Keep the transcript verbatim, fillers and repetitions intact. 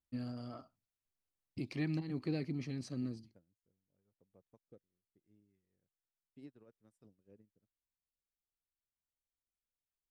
يا- يكرمنا يعني وكده، اكيد مش هننسى الناس دي. مش هننسى. ايوه، طب هتفكر في ايه؟ في ايه دلوقتي مثلا غالي انت نفسك؟